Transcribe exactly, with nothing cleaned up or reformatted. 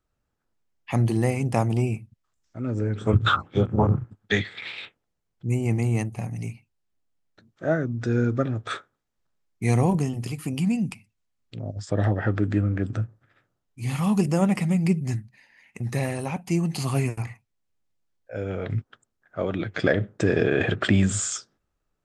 الحمد لله، انت عامل ايه؟ انا زي الفل. يا اخبارك ايه؟ مية مية، انت عامل ايه؟ قاعد آه، بلعب. يا راجل، انت ليك في الجيمنج؟ آه، الصراحه بحب الجيمنج جدا. يا راجل، ده انا كمان جدا. انت لعبت ايه وانت صغير؟ أه هقول لك لعبت آه، هيركليز.